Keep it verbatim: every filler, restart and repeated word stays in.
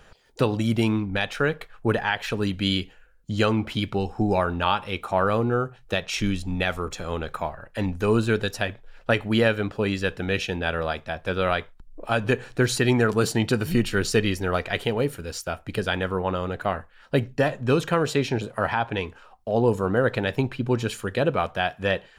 the leading metric would actually be young people who are not a car owner that choose never to own a car. And those are the type, like we have employees at the Mission that are like that, that they're like, uh, they're, they're sitting there listening to the Future of Cities and they're like, I can't wait for this stuff because I never want to own a car. Like that, those conversations are happening all over America. And I think people just forget about that, that